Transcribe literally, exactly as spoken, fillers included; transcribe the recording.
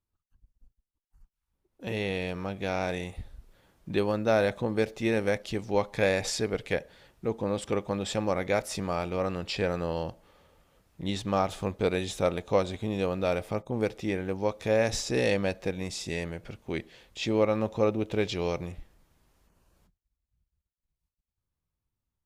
E magari devo andare a convertire vecchie V H S perché lo conosco da quando siamo ragazzi, ma allora non c'erano gli smartphone per registrare le cose, quindi devo andare a far convertire le V H S e metterle insieme, per cui ci vorranno ancora due o tre giorni.